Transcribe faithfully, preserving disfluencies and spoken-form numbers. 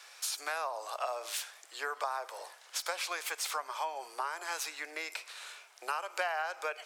smell of your Bible, especially if it's from home. Mine has a unique, not a bad, but